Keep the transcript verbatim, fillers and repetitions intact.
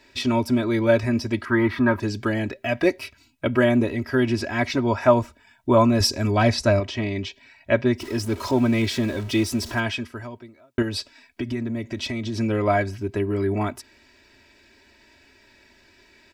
ultimately led him to the creation of his brand Epic, a brand that encourages actionable health, wellness, and lifestyle change. Epic is the culmination of Jason's passion for helping others begin to make the changes in their lives that they really want.